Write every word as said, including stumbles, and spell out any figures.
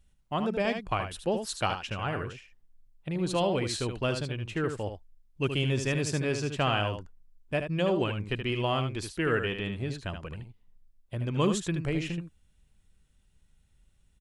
on the bagpipes, both Scotch and Irish, and he was always so pleasant and cheerful, looking as innocent as a child, that no one could be long dispirited in his company, and the most impatient